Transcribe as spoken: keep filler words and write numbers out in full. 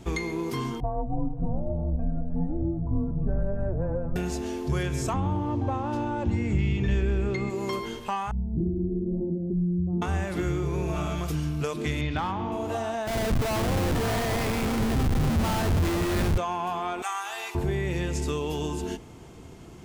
With somebody new, I'm in my room, looking out at Broadway. My tears are like crystals.